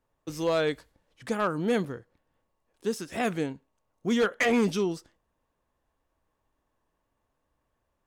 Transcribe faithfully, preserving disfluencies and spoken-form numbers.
was like, you gotta remember, this is heaven. We are angels.